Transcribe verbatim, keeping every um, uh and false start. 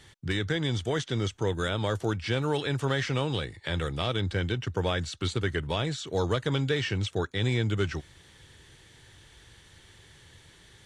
The opinions voiced in this program are for general information only and are not intended to provide specific advice or recommendations for any individual.